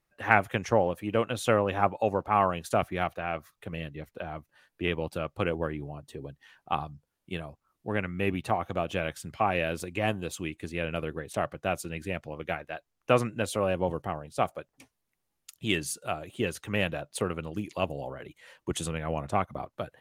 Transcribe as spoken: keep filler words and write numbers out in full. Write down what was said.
have control. If you don't necessarily have overpowering stuff, you have to have command. You have to have be able to put it where you want to. And, um, you know, we're going to maybe talk about Jetix Paez again this week because he had another great start, but that's an example of a guy that doesn't necessarily have overpowering stuff, but he is uh, he has command at sort of an elite level already, which is something I want to talk about. But